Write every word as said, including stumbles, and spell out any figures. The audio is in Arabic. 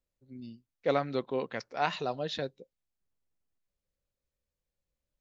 ابني الكلام ده كو- كانت احلى مشهد.